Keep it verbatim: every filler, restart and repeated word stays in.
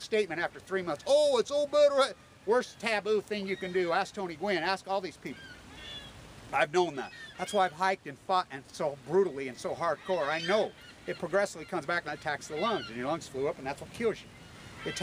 statement after three months. Oh, it's all better. Worst taboo thing you can do. Ask Tony Gwynn. Ask all these people. I've known that. That's why I've hiked and fought and so brutally and so hardcore. I know it progressively comes back and attacks the lungs, and your lungs flew up, and that's what kills you.